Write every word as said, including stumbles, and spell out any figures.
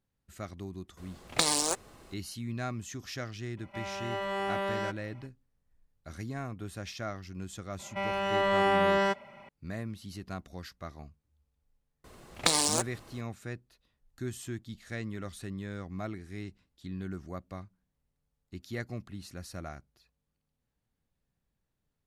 fardeau d'autrui. Et si une âme surchargée de péché appelle à l'aide, rien de sa charge ne sera supporté par une autre, même si c'est un proche parent. On n'avertit en fait que ceux qui craignent leur Seigneur malgré qu'ils ne le voient pas et qui accomplissent la salate.